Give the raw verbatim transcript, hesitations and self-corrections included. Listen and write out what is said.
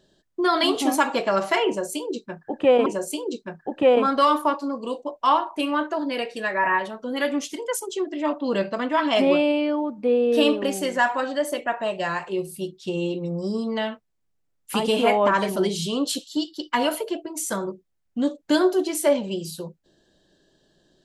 Não, nem tinha. Uhum. Sabe o que é que ela fez, a síndica? O quê? A síndica O quê? mandou uma foto no grupo. Ó, tem uma torneira aqui na garagem, uma torneira de uns trinta centímetros de altura, tamanho de uma régua. Meu Quem Deus. precisar pode descer para pegar. Eu fiquei, menina, Ai, fiquei que retada. Eu falei, ótimo. gente, que, que... Aí eu fiquei pensando no tanto de serviço